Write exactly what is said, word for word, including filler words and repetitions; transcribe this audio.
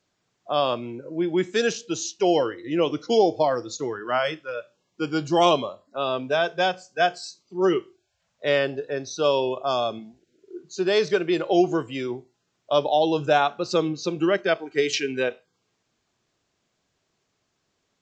Um, we, we finished the story, you know, the cool part of the story, right? The the, the drama. Um, that that's that's through. And, and so um, today is going to be an overview of all of that, but some, some direct application that